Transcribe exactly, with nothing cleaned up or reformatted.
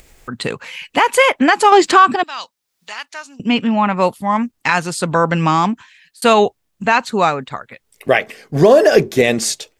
to. That's it. And that's all he's talking about. That doesn't make me want to vote for him as a suburban mom. So that's who I would target. Right. Run against